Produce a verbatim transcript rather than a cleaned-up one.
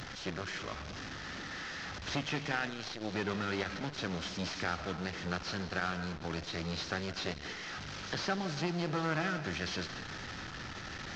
si došlo. Při čekání si uvědomil, jak moc se mu stýská po dnech na centrální policejní stanici. Samozřejmě byl rád, že se